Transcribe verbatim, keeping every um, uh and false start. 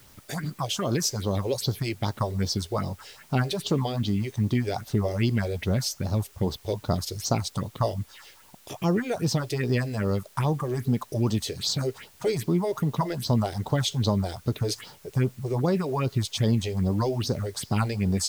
I'm sure our listeners will have lots of feedback on this as well. And just to remind you, you can do that through our email address, the health pulse podcast at s a s dot com. I really like this idea at the end there of algorithmic auditors. So please, we welcome comments on that and questions on that, because the, the way the work is changing and the roles that are expanding in this